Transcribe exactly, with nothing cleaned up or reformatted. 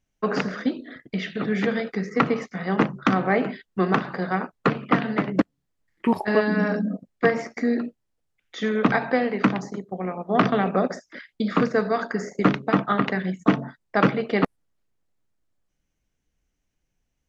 box free et je peux te jurer que cette expérience de travail me marquera éternellement. Pourquoi? Euh, Parce que je appelle les Français pour leur vendre la box. Il faut savoir que c'est pas intéressant d'appeler quelqu'un